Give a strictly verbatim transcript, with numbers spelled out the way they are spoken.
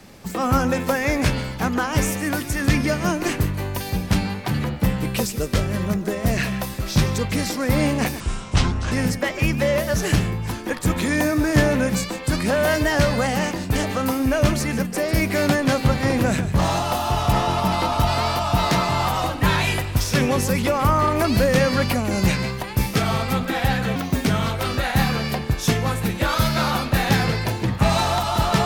Funny thing, am I still too young? He kissed her then and there. She took his ring, his babies. It took him minutes, took her nowhere. Heaven knows he'd have taken anything. All night. She was a young American. Young American, young American. She was the young American.